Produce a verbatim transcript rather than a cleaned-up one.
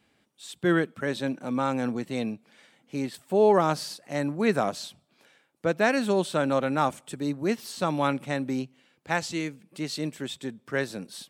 Spirit present among and within. He is for us and with us. But that is also not enough. To be with someone can be passive, disinterested presence.